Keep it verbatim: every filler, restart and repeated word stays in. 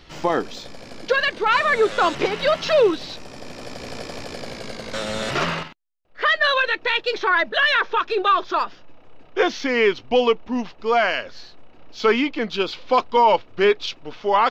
first. You're the driver, you dumb pig! You choose! Hand over the takings or I blow your fucking balls off! This here is bulletproof glass. So you can just fuck off, bitch, before I